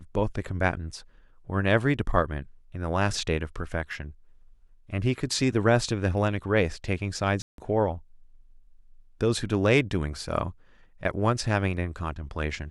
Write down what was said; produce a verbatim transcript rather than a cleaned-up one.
of both the combatants were in every department in the last state of perfection, and he could see the rest of the Hellenic race taking sides in the quarrel, those who delayed doing so at once having it in contemplation,